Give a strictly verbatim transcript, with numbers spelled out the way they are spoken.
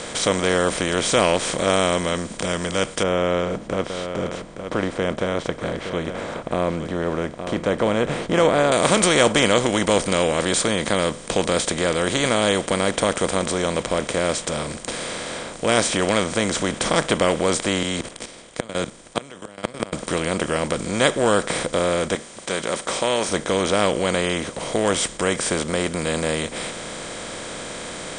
some there for yourself. Um, I'm, I mean, that uh, that's, that's pretty fantastic, actually. Um, you were able to keep that going. You know, uh, Huntsley Albino, who we both know, obviously, and kind of pulled us together. He and I, when I talked with Huntsley on the podcast um, last year, one of the things we talked about was the kind of underground, not really underground, but network uh, that, that of calls that goes out when a horse breaks his maiden in a